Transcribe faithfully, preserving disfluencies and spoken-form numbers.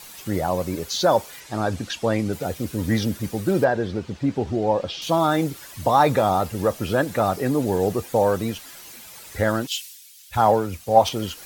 reality itself. And I've explained that I think the reason people do that is that the people who are assigned by God to represent God in the world, authorities, parents, powers, bosses,